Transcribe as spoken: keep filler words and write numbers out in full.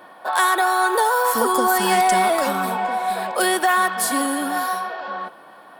I don't know who I am without you.